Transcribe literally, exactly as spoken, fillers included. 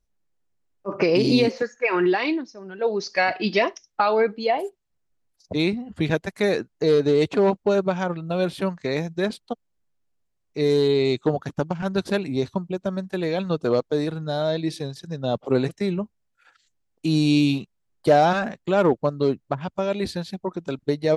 Ok, ¿y Y eso es que online? O sea, uno lo busca y ya, Power B I. sí, fíjate que eh, de hecho vos puedes bajar una versión que es desktop, eh, como que estás bajando Excel y es completamente legal, no te va a pedir nada de licencia ni nada por el estilo. Y ya, claro, cuando vas a pagar licencias porque tal vez ya